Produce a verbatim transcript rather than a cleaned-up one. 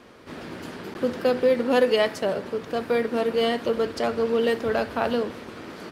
खुद का पेट भर गया। अच्छा, खुद का पेट भर गया है तो बच्चा को बोले थोड़ा खा लो।